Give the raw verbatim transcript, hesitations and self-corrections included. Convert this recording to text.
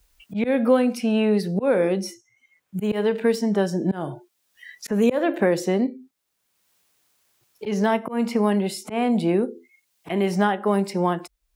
you're going to use words the other person doesn't know. So the other person is not going to understand you and is not going to want to